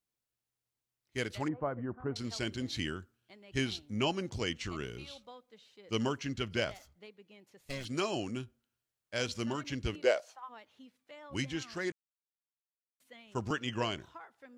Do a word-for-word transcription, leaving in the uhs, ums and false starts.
He had a twenty-five-year prison sentence here. His nomenclature is the Merchant of Death. He's known as the Merchant of Death. We just traded for Brittany Griner.